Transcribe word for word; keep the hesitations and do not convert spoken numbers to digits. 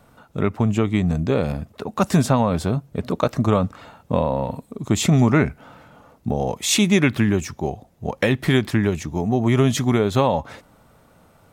본 적이 있는데 똑같은 상황에서 똑같은 그런 어, 그 식물을 뭐 씨디를 들려주고 뭐 엘피를 들려주고 뭐, 뭐 이런 식으로 해서